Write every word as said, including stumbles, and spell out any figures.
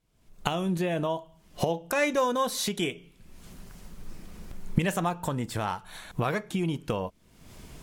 アウンジェイの北海道の四季。皆様こんにちは。和楽器ユニット